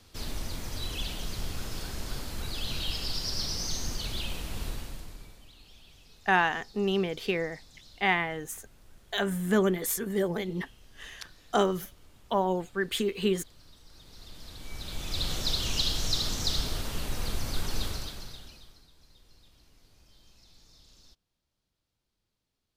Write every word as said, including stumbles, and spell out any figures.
Uh, Nemid here as a villainous villain of all repute. He's